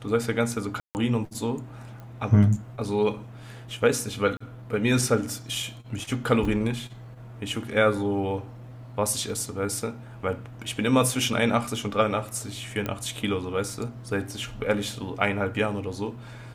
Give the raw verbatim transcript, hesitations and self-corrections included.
du sagst ja ganz ja so Kalorien und so, aber Hm. also ich weiß nicht, weil bei mir ist halt, ich, mich juckt Kalorien nicht. Mich juckt eher so, was ich esse, weißt du? Weil ich bin immer zwischen einundachtzig und dreiundachtzig, vierundachtzig Kilo, so weißt du? Seit, ich ehrlich, so eineinhalb Jahren oder so.